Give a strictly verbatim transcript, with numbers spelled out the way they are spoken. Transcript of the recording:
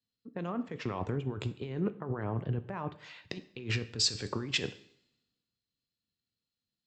and nonfiction authors working in, around, and about the Asia-Pacific region.